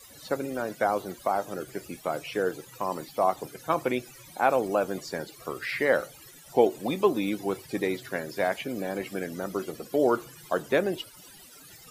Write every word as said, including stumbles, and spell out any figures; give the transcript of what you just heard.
seventy-nine thousand five hundred fifty-five shares of common stock of the company at eleven cents per share. Quote, we believe with today's transaction, management and members of the board are demonstrating